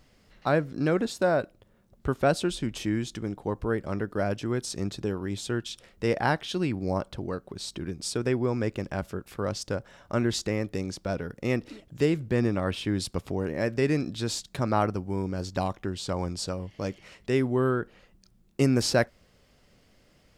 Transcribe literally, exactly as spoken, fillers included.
I've noticed that professors who choose to incorporate undergraduates into their research, they actually want to work with students, so they will make an effort for us to understand things better. And they've been in our shoes before. They didn't just come out of the womb as Doctor So-and-so. Like, they were in the sec.